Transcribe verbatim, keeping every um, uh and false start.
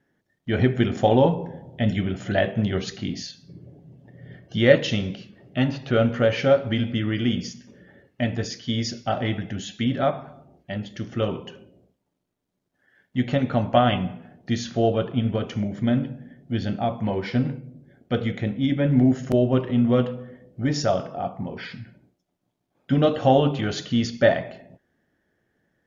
Your hip will follow and you will flatten your skis. The edging and turn pressure will be released and the skis are able to speed up and to float. You can combine this forward-inward movement with an up motion, but you can even move forward-inward without up motion. Do not hold your skis back.